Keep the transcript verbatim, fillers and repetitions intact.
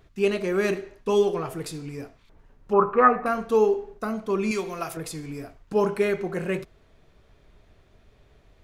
tiene que ver todo con la flexibilidad. ¿Por qué hay tanto, tanto lío con la flexibilidad? ¿Por qué? Porque requiere